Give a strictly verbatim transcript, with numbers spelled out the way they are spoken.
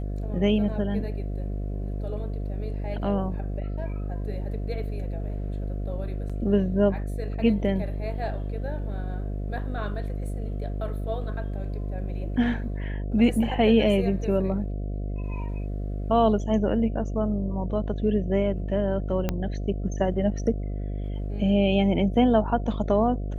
زي فمقتنعة مثلًا بكده جدًا، إن طالما أنتِ بتعملي حاجة آه. وحاباها هت هتبدعي فيها كمان، مش هتتطوري بس، بالضبط، عكس الحاجة أنتِ جدًا. كارهاها أو كده ما مهما عملتِ تحسي إن أنتِ قرفانة حتى وأنتِ بتعمليها، دي فباحس دي حتى حقيقة يا النفسية بنتي بتفرق. والله. خالص، عايزة أقول لِك أصلًا موضوع تطوير الذات ده طوّري من نفسِك وساعدي نفسِك، آآ إمم. يعني الإنسان لو حط خطوات